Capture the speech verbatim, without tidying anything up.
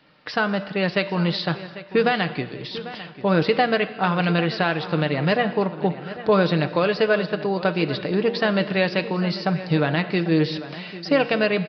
Metriä sekunnissa, hyvä näkyvyys. Pohjois-Itämeri, Ahvenanmeri, Saaristomeri ja Merenkurkku, pohjoisen ja koillisen välistä tuulta viidestä yhdeksään metriä sekunnissa, hyvä näkyvyys. Selkämeri,